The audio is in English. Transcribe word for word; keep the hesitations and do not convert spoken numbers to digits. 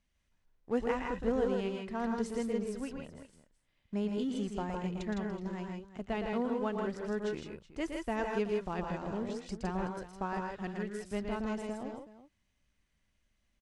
with affability and condescending sweetness, made easy by internal delight at thine own wondrous virtue, didst thou give five dollars to balance five hundred spent on thyself?